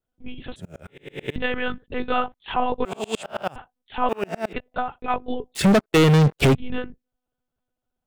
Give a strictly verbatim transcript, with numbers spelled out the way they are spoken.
있었습니다. 왜냐면 내가 사업을 하고 싶다, 사업을 해야겠다라고 생각되는 계기는